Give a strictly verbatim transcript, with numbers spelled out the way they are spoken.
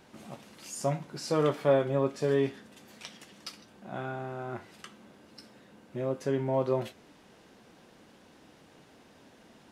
some sort of uh, military uh, military model.